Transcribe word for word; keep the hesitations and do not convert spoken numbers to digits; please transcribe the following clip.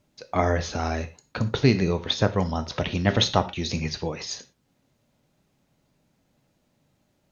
R S I completely over several months, but he never stopped using his voice.